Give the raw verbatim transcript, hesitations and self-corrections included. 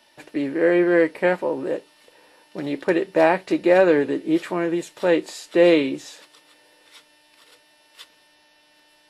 have to be very, very careful that when you put it back together, that each one of these plates stays